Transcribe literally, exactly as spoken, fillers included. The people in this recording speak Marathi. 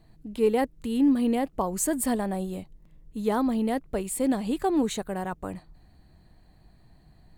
गेल्या तीन महिन्यांत पाऊसच झाला नाहीये. या महिन्यात पैसे नाही कमवू शकणार आपण.